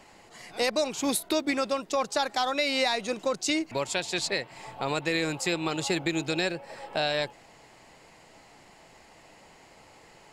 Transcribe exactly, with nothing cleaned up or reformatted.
এবং সুস্থ বিনোদন চর্চার কারণে এই আয়োজন করছি। বর্ষার শেষে আমাদের এই অঞ্চলে মানুষের বিনোদনের